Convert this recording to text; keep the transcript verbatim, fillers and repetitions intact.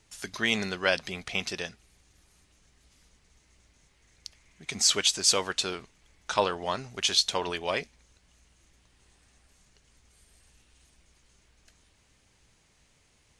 with the green and the red being painted in. We can switch this over to color one, which is totally white.